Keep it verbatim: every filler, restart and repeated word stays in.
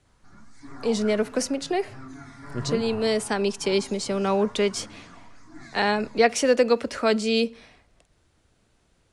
inżynierów kosmicznych, mhm. czyli my sami chcieliśmy się nauczyć, jak się do tego podchodzi